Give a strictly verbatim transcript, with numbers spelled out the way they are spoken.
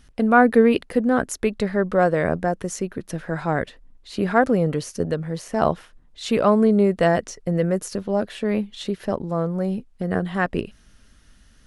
and Marguerite could not speak to her brother about the secrets of her heart. She hardly understood them herself. She only knew that, in the midst of luxury, she felt lonely and unhappy.